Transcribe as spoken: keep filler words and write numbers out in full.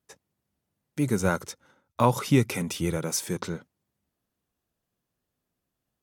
Wie gesagt, auch hier kennt jeder das Viertel.